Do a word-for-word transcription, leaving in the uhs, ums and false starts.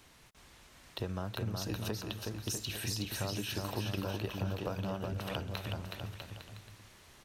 Der Magnus-Effekt ist die physikalische Grundlage einer Bananenflanke.